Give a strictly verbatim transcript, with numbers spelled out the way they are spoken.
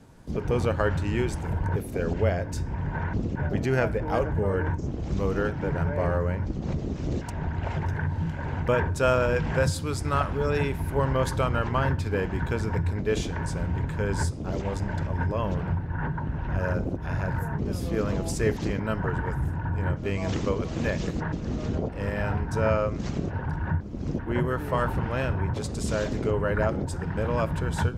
but those are hard to use if they're wet. We do have the outboard motor that I'm borrowing, but uh, this was not really foremost on our mind today because of the conditions and because I wasn't alone. Uh, I had this feeling of safety in numbers with, you know, being in the boat with Nick, and um, we were far from land. We just decided to go right out into the middle after a certain